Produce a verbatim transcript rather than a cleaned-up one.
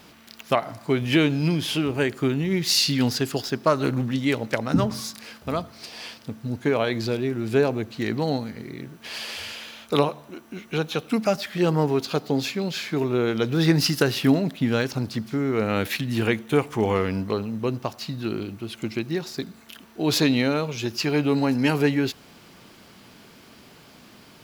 Enfin, que Dieu nous serait connu si on ne s'efforçait pas de l'oublier en permanence. Voilà. Donc mon cœur a exhalé le verbe qui est bon. Et... Alors, j'attire tout particulièrement votre attention sur le, la deuxième citation, qui va être un petit peu un fil directeur pour une bonne, une bonne partie de, de ce que je vais dire. C'est « Ô Seigneur, j'ai tiré de moi une merveilleuse